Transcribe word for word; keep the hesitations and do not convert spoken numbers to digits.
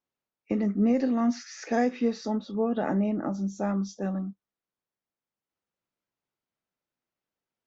In het Nederlands schrijf je soms woorden aaneen als een samenstelling.